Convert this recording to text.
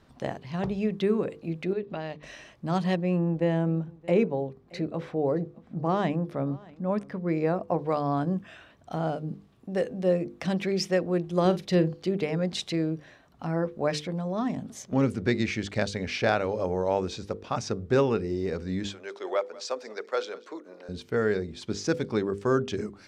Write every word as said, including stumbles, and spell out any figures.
that. How do you do it? You do it by not having them able to afford buying from North Korea, Iran, um, the, the countries that would love to do damage to our Western alliance. One of the big issues casting a shadow over all this is the possibility of the use of nuclear weapons, something that President Putin has very specifically referred to